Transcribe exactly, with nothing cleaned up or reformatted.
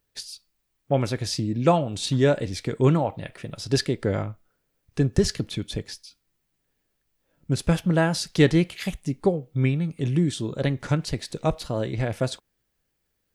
hvor man så kan sige, loven siger, at I skal underordne jer kvinder, så det skal I gøre. Det er en deskriptiv tekst. Men spørgsmålet er, giver det ikke rigtig god mening i lyset af den kontekst, det optræder i her i første